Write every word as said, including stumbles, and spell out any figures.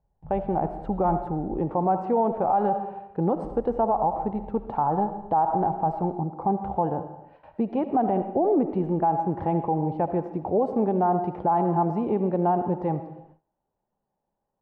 Sprechen als Zugang zu Informationen für alle. Genutzt wird es aber auch für die totale Datenerfassung und Kontrolle. Wie geht man denn um mit diesen ganzen Kränkungen? Ich habe jetzt die großen genannt, die kleinen haben Sie eben genannt mit dem